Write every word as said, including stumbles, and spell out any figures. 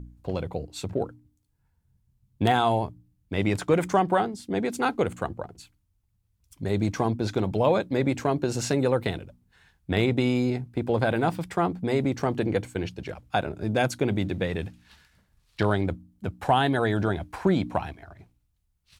political support. Now, maybe it's good if Trump runs. Maybe it's not good if Trump runs. Maybe Trump is going to blow it. Maybe Trump is a singular candidate. Maybe people have had enough of Trump. Maybe Trump didn't get to finish the job. I don't know. That's going to be debated during the, the primary or during a pre-primary.